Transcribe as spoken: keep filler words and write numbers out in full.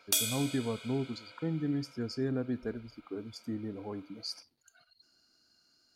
et naudivad looduses kõndimist ja seeläbi tervisliku elustiili hoidmist.